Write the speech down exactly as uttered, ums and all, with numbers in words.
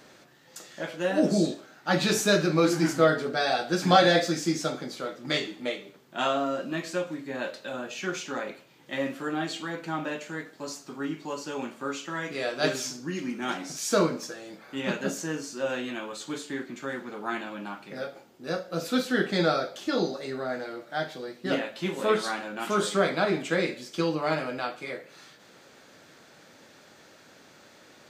After that, Ooh, I just said that most of these cards are bad. This might actually see some constructed. Maybe, maybe. Uh, next up, we've got uh, Sure Strike. And for a nice red combat trick, plus three, plus oh, and first strike, yeah, that's really nice. So insane. Yeah, that says, uh, you know, a Swift Spear can trade with a Rhino and not kill. Yep, yep. A Swift Spear can uh, kill a Rhino, actually. Yep. Yeah, kill first, a Rhino, not First trade. strike, not even trade. Just kill the Rhino and not care.